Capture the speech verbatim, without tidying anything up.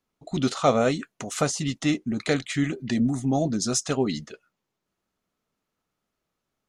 beaucoup de travail pour faciliter le calcul des mouvements des astéroïdes.